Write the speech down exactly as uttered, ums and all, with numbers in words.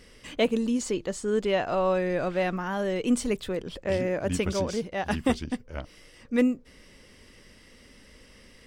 Jeg kan lige se dig sidde der og, øh, og være meget øh, intellektuel øh, og lige tænke præcis. over det. Ja. Lige præcis, ja. Men